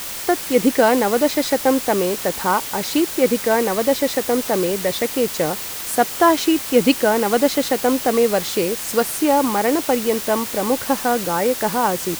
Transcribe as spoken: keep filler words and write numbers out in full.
सप्तत्यधिक नवदशशतं तमे तथा अशीत्यधिक नवदशशतं तमे दशके च सप्ताशीत्यधिक नवदशशतं तमे वर्षे स्वस्य मरणपर्यन्तं प्रमुखः गायकः आसीत्।